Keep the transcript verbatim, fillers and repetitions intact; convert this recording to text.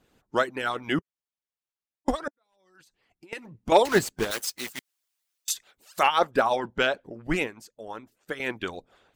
right now, new two hundred dollars in bonus bets if you five dollar bet wins on FanDuel.